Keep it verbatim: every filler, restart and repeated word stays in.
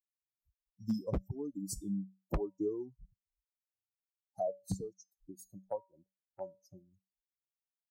The authorities in Bordeaux have searched this compartment on the train.